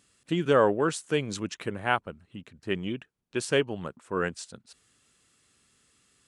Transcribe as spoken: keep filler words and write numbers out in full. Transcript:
See, there are worse things which can happen, he continued. Disablement, for instance.